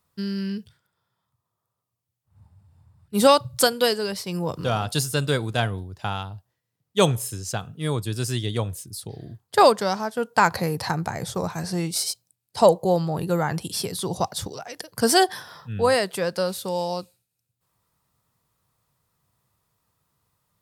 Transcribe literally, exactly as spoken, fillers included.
嗯，你说针对这个新闻吗？对啊，就是针对吴淡如他用词上，因为我觉得这是一个用词错误。就我觉得他就大可以坦白说他是透过某一个软体协助画出来的，可是我也觉得说、